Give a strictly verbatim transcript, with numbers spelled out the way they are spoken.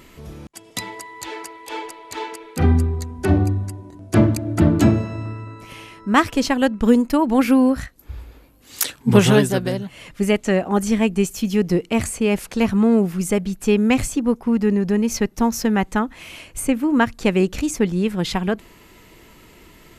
Marc et Charlotte Brunto, bonjour. Bonjour Isabelle. Vous êtes en direct des studios de R C F Clermont où vous habitez. Merci beaucoup de nous donner ce temps ce matin. C'est vous, Marc, qui avez écrit ce livre, Charlotte.